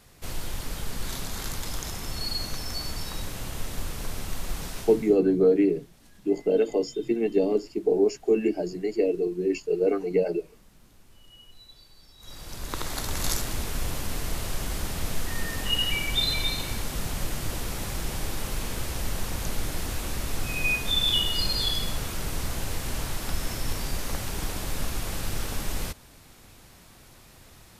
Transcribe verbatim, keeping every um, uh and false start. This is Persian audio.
خب یادگاریه. دختره خواسته فیلم جهازی که باباش کلی هزینه کرده و بهش داده رو نگه داره.